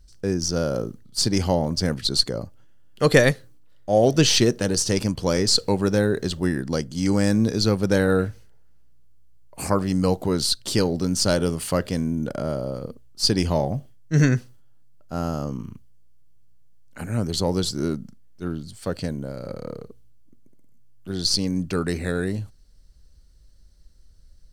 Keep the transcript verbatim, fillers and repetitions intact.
is uh, City Hall in San Francisco. Okay. All the shit that has taken place over there is weird. Like, U N is over there. Harvey Milk was killed inside of the fucking uh, City Hall. Mm-hmm. Um, I don't know. There's all this. Uh, there's fucking. Uh, there's a scene in Dirty Harry.